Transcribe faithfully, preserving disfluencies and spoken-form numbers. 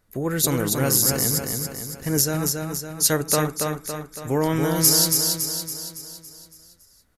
Borders on the resin, Peniza, Sarvatar, Voronas.